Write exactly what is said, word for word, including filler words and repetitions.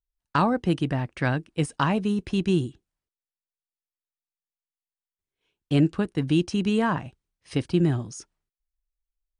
Our piggyback drug is I V P B. Input the V T B I, fifty mils.